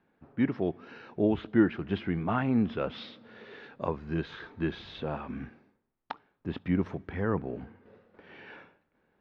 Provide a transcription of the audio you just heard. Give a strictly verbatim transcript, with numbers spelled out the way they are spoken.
Beautiful old spiritual just reminds us of this this um, this beautiful parable.